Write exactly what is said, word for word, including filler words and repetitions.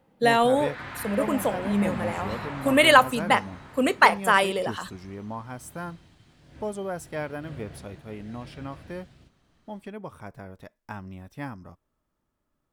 แล้วสมมุติว่าคุณส่งอีเมลมาแล้วคุณไม่ได้รับฟีดแบ็กคุณไม่แปลกใจเลยเหรอคะباز و بس کردن وبسایت‌های ناشناخته ممکنه با خطرات امنیتی همراه